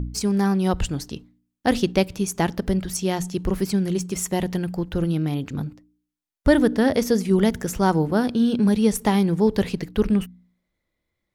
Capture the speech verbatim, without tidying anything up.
професионални общности – архитекти, стартъп ентусиасти, професионалисти в сферата на културния мениджмънт. Първата е с Виолетка Славова и Мария Стайнова от архитектурно